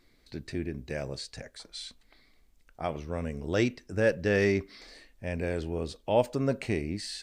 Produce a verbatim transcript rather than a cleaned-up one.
Institute in Dallas, Texas. I was running late that day, and as was often the case,